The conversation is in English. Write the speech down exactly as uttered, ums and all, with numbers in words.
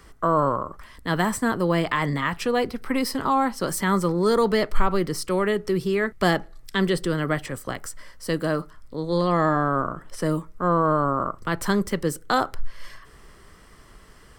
er. Now that's not the way I naturally like to produce an R, so it sounds a little bit probably distorted through here, but I'm just doing a retroflex. So go lr, so er. My tongue tip is up.